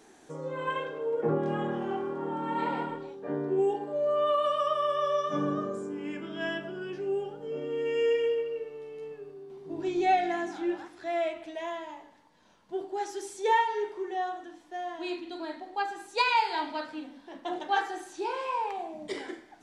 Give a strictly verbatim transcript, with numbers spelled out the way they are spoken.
Ouriel azur frais et clair, pourquoi ce ciel couleur de fer? Oui, plutôt quand même, pourquoi ce ciel en poitrine? Pourquoi ce ciel?